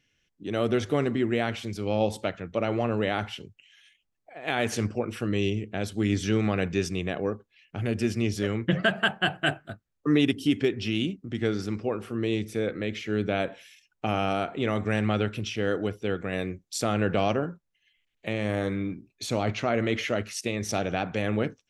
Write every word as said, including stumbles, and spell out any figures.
You know, there's going to be reactions of all spectrum, but I want a reaction. It's important for me as we Zoom on a Disney network, on a Disney Zoom, for me to keep it G, because it's important for me to make sure that, uh, you know, a grandmother can share it with their grandson or daughter. And so I try to make sure I stay inside of that bandwidth.